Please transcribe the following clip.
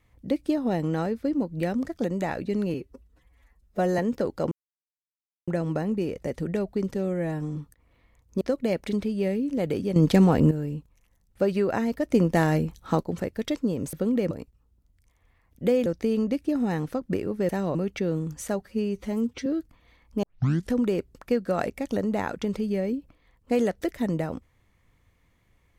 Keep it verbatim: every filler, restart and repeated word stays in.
Đức Giáo Hoàng nói với một nhóm các lãnh đạo doanh nghiệp và lãnh tụ cộng đồng bản địa tại thủ đô Quito rằng những tốt đẹp trên thế giới là để dành cho mọi người. Và dù ai có tiền tài, họ cũng phải có trách nhiệm vấn đề mọi. Đây là đầu tiên Đức Giáo Hoàng phát biểu về xã hội môi trường sau khi tháng trước, Ngài thông điệp kêu gọi các lãnh đạo trên thế giới ngay lập tức hành động